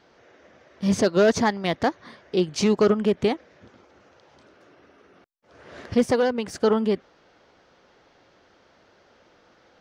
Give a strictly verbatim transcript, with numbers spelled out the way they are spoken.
हे सगळं छान मी आता एकजीव करून घेते। हे सगळं मिक्स करून घेत